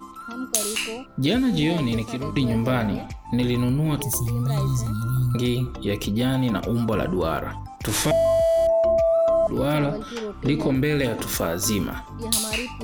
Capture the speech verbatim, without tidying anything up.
Jana jioni nikirudi nyumbani, nilinunua tufaha mbili zenye rangi ya kijani na umbo la duara. Tufaha duara liko mbele ya tufaha zima.